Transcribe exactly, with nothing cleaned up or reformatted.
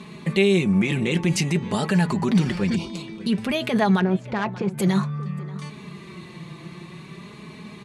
అంటే మీరు నేర్పించింది బాగా నాకు గుర్తుండిపోయింది. ఇప్పుడే కదా మనం స్టార్ట్ చేస్తున్నా.